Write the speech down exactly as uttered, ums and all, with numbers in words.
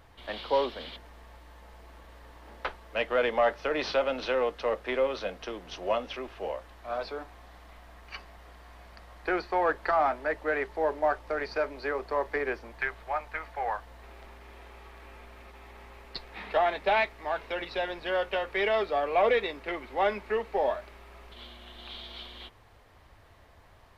and closing. Make ready, Mark. thirty-seven zero torpedoes in tubes one through four. Aye, sir. Tubes forward, con. Make ready for Mark thirty-seven zero torpedoes in tubes one through four. Con attack. Mark thirty-seven zero torpedoes are loaded in tubes one through four.